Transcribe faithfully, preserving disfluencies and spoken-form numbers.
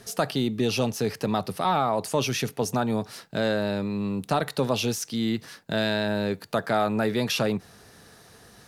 Z takich bieżących tematów, a otworzył się w Poznaniu e, targ towarzyski, e, taka największa